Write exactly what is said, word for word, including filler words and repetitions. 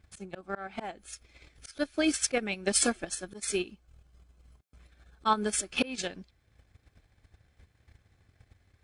passing over our heads, swiftly skimming the surface of the sea. On this occasion,